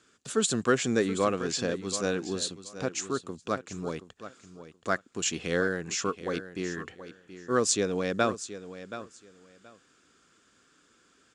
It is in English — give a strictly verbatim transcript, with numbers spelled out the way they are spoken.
The first impression that you got of his head was that it was a patchwork of black and white, black bushy hair and short white beard, or else the other way about.